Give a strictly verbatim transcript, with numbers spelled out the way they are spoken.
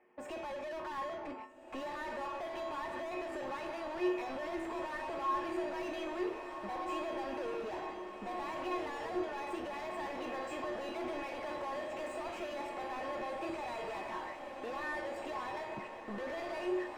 उसके परिजनों का आरोप कि यहाँ डॉक्टर के पास गए तो सुनवाई नहीं हुई, एम्बुलेंस को कहा तो वहाँ भी सुनवाई नहीं हुई, बच्ची ने दम तोड़ दिया। बताया गया नालंद निवासी ग्यारह साल की बच्ची को बीते दिन मेडिकल कॉलेज के सौ शैय्या अस्पताल में भर्ती कराया गया था। यहाँ आज उसकी हालत बिगड़ गई